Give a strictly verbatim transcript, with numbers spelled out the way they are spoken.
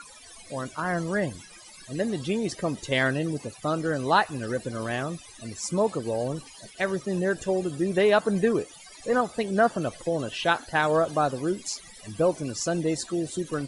or an iron ring. And then the genies come tearing in with the thunder and lightning a-ripping around, and the smoke a-rolling, and everything they're told to do, they up and do it. They don't think nothing of pulling a shot tower up by the roots and belting a Sunday school superintendent